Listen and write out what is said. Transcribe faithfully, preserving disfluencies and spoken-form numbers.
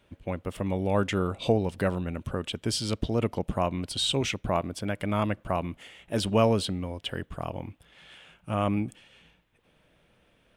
point, but from a larger whole of government approach, that this is a political problem, it's a social problem, it's an economic problem, as well as a military problem. Um,